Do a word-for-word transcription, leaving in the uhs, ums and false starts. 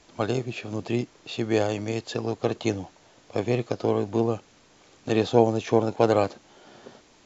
Малевич внутри себя имеет целую картину, поверх которой было нарисовано черный квадрат.